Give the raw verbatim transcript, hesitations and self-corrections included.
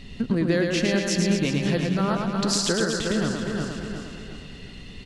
Their chance meeting had not disturbed him.